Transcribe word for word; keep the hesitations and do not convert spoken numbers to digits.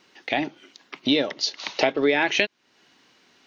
Okay, yields. Type of reaction,